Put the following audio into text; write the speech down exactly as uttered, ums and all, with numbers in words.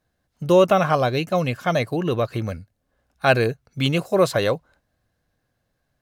द' दानहालागै गावनि खानाइखौ लोबाखैमोन आरो बिनि खर' सायाव